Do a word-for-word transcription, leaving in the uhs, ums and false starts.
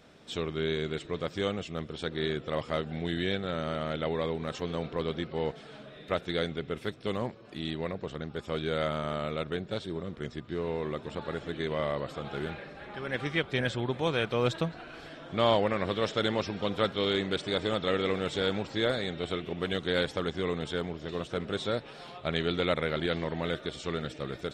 De, de explotación, es una empresa que trabaja muy bien, ha elaborado una sonda, un prototipo prácticamente perfecto, ¿no? Y bueno, pues han empezado ya las ventas y bueno, en principio la cosa parece que va bastante bien. ¿Qué beneficio obtiene su grupo de todo esto? No, bueno, nosotros tenemos un contrato de investigación a través de la Universidad de Murcia y entonces el convenio que ha establecido la Universidad de Murcia con esta empresa a nivel de las regalías normales que se suelen establecer.